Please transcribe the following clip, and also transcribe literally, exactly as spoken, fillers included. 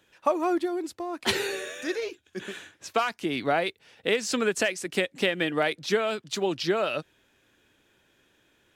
Ho ho, Joe and Sparky. Did he? Sparky, right? Here's some of the text that came in, right? Joe, well, Joe.